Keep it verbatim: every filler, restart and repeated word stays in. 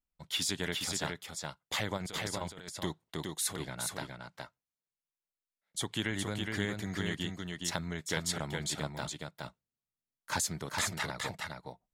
기지개를, 기지개를 켜자 팔관절에서 뚝뚝 소리가 났다. 소리가 났다. 조끼를 입은 조끼를 그의 등 근육이, 근육이 잔물결처럼 움직였다. 움직였다. 가슴도 탄탄하고, 탄탄하고